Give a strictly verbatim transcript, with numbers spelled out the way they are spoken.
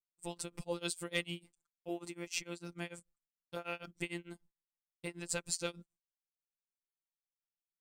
I want to apologize for any audio issues that may have uh, been in this episode.